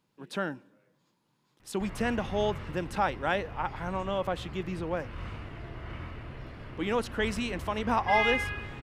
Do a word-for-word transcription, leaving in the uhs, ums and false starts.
return. So we tend to hold them tight, right? I, I don't know if I should give these away. But you know what's crazy and funny about all this?